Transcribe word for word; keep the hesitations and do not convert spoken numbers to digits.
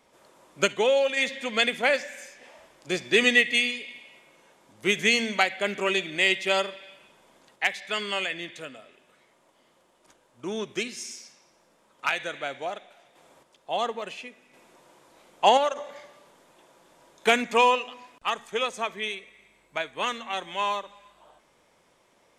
The goal is to manifest this divinity within by controlling nature, external and internal. Do this either by work or worship or control or philosophy by one or more